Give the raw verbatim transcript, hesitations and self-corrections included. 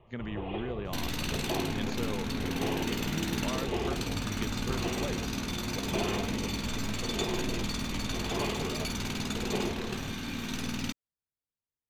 going to be really awesome. And so, you are the person who gets first place.